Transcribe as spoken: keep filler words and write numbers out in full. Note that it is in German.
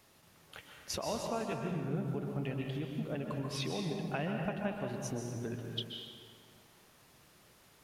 Zur Auswahl der Hymne wurde von der Regierung eine Kommission mit allen Parteivorsitzenden gebildet.